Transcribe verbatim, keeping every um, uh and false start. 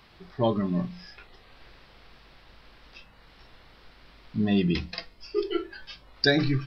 programmer. Maybe. Thank you.